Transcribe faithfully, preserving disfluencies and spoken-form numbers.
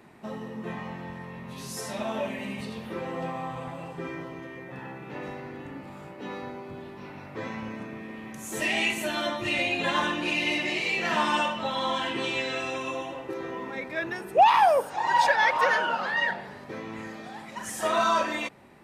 Woo! Attractive!